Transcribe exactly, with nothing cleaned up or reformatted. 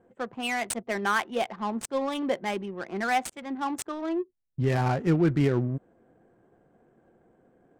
for parents if they're not yet homeschooling, but maybe were interested in homeschooling? Yeah, it would be a